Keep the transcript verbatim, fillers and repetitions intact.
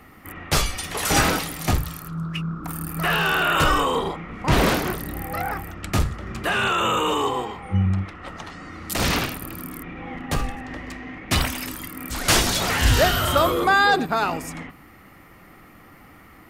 It's a madhouse!